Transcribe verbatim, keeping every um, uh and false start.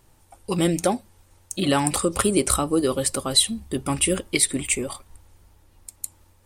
Au même temps, il a entrepris des travaux de restauration de peintures et sculptures.